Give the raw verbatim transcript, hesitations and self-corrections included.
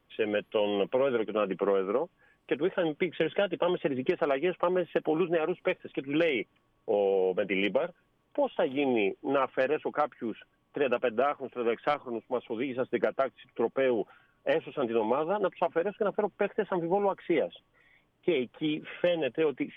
με τον πρόεδρο και τον αντιπρόεδρο και του είχαν πει: ξέρεις κάτι, πάμε σε ριζικές αλλαγές, πάμε σε πολλούς νεαρούς παίκτες. Και του λέει ο Μεντιλίμπαρ: πώς θα γίνει να αφαιρέσω κάποιους τριανταπεντάχρονους, τριανταεξάχρονους που μας οδήγησαν στην κατάκτηση του τροπαίου, έσωσαν την ομάδα, να τους αφαιρέσω και να φέρω παίκτες αμφιβόλου αξίας. Και εκεί φαίνεται ότι